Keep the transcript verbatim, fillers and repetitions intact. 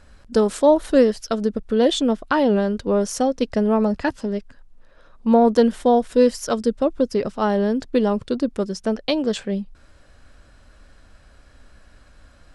Though four-fifths of the population of Ireland were Celtic and Roman Catholic, more than four-fifths of the property of Ireland belonged to the Protestant Englishry.